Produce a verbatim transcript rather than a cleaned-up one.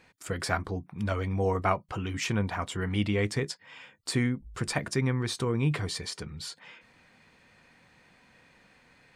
for example, knowing more about pollution and how to remediate it, to protecting and restoring ecosystems.